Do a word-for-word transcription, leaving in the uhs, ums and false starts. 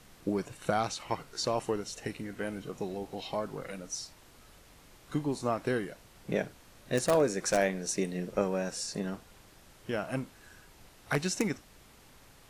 with fast software that's taking advantage of the local hardware, and it's Google's not there yet. Yeah, it's always exciting to see a new O S, you know. Yeah, and I just think it's